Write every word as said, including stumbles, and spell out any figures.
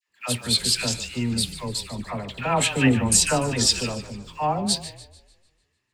Customer success team is focused on product adoption. They don't sell, they sit up in C O G S.